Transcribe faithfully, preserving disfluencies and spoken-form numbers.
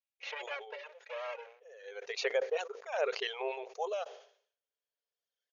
Chegar perto do cara. É, vai ter que chegar perto do cara, que ele não, não pular.